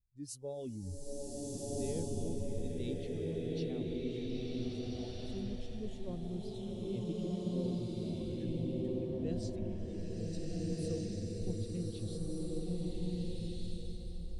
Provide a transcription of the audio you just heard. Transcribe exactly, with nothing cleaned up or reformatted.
This volume, therefore, the nature of the challenge is not so much to astronomers in the world at large to investigate what's so portentous.